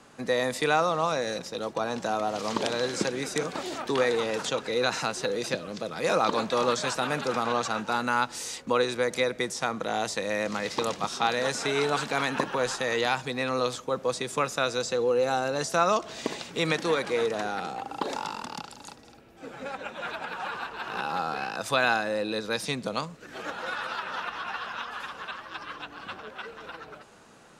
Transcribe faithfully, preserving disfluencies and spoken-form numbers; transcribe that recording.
enfilado, ¿no? De cero cuarenta para romper el servicio, tuve hecho que ir al servicio de romper la viola con todos los estamentos, Manolo Santana, Boris Becker, Pete Sampras, eh, Maricelo Pajares, y lógicamente pues eh, ya vinieron los cuerpos y fuerzas de seguridad del Estado y me tuve que ir a, a, a fuera del recinto, ¿no?